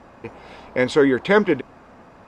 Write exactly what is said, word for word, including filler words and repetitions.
And so you're tempted